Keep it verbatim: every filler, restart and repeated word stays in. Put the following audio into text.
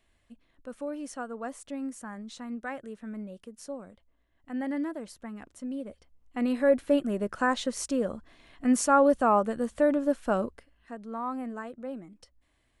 before he saw the westering sun shine brightly from a naked sword, and then another sprang up to meet it, and he heard faintly the clash of steel, and saw withal that the third of the folk had long and light raiment.